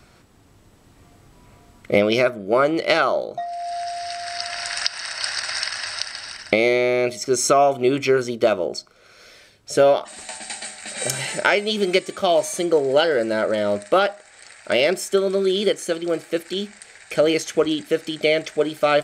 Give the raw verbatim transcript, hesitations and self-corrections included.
And we have one L. And he's going to solve New Jersey Devils. So, I didn't even get to call a single letter in that round. But, I am still in the lead at seventy-one fifty. Kelly has twenty-eight fifty, Dan twenty-five